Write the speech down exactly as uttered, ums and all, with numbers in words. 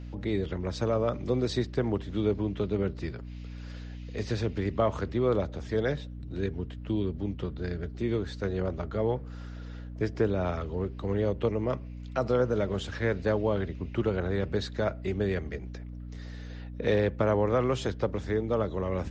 y de reemplazarla, donde existen multitud de puntos de vertido. Este es el principal objetivo de las actuaciones de multitud de puntos de vertido que se están llevando a cabo desde la comunidad autónoma a través de la Consejería de Agua, Agricultura, Ganadería, Pesca y Medio Ambiente. Eh, para abordarlo se está procediendo a la colaboración